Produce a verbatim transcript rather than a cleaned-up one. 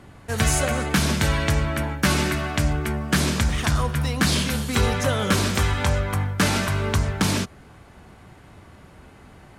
How things should be done.